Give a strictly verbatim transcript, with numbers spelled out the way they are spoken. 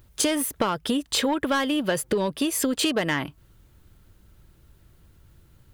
चिज़्ज़पा की छूट वाली वस्तुओं की सूची बनाएँ।